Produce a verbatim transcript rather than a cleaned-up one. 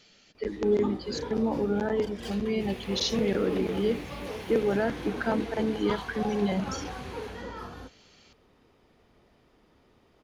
byateguwe bigizwemo uruhare rukomeye na Tuyishimire Olivier uyobora ikampanyi ya Preeminence